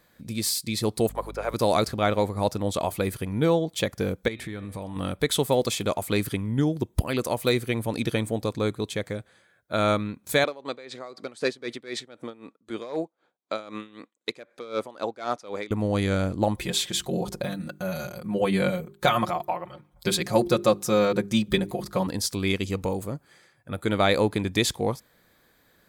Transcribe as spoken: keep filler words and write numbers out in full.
Die is, die is heel tof, maar goed, daar hebben we het al uitgebreider over gehad in onze aflevering nul. Check de Patreon van uh, Pixel Vault als je de aflevering nul, de pilot aflevering van Iedereen Vond Dat Leuk, wil checken. Um, verder wat me bezighoudt, ik ben nog steeds een beetje bezig met mijn bureau. Um, ik heb uh, van Elgato hele mooie lampjes gescoord en uh, mooie camera-armen. Dus ik hoop dat, dat, uh, dat ik die binnenkort kan installeren hierboven. En dan kunnen wij ook in de Discord